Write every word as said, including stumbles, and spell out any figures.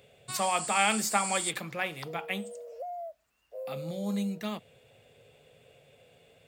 So I, I understand why you're complaining, but ain't a mourning dove.